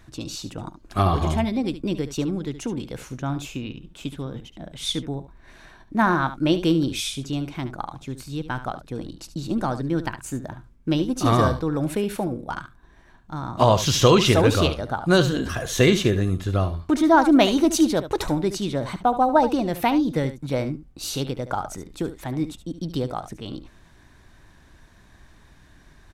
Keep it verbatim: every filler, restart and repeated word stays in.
件西装，啊、我就穿着那个那个节目的助理的服装去去做呃试播。那没给你时间看稿，就直接把稿就以前稿子没有打字的，每一个记者都龙飞凤舞啊。啊、呃、哦，是手写的稿，手写的稿，那是谁写的？你知道吗？不知道，就每一个记者，不同的记者，还包括外电的翻译的人写给的稿子，就反正一一叠稿子给你。